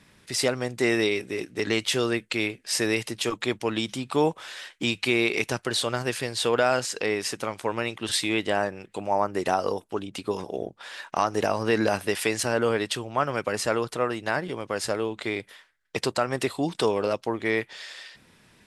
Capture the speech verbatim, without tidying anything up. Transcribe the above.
especialmente de- de- del hecho de que se dé este choque político y que estas personas defensoras eh, se transformen inclusive ya en como abanderados políticos o abanderados de las defensas de los derechos humanos. Me parece algo extraordinario, me parece algo que es totalmente justo, ¿verdad? Porque